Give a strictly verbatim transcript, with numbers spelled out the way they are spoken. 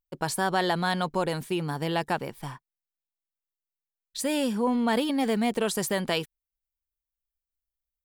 Le pasaba la mano por encima de la cabeza. «Sí, un Marine de metro sesenta y cinco».